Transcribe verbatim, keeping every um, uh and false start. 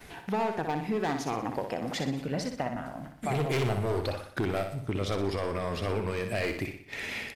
valtavan hyvän saunakokemuksen, niin kyllä se tämä on. Il, ilman muuta. Kyllä, kyllä savusauna on saunojen äiti.